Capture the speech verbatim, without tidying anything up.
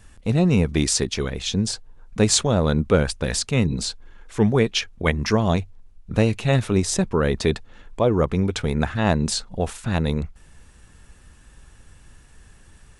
In any of these situations, they swell and burst their skins, from which, when dry, they are carefully separated by rubbing between the hands or fanning.